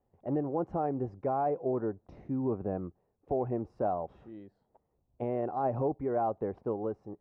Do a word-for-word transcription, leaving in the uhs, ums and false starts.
And then one time, this guy ordered two of them for himself. Jeez. And I hope you're out there still listen,